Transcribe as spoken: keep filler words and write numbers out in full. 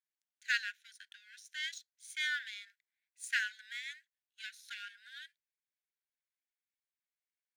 تلفظ درستش سالمن، سالمن یا سالمون.